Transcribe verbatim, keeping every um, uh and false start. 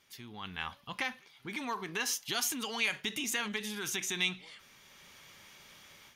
two one now. Okay, we can work with this. Justin's only at fifty-seven pitches for the sixth inning.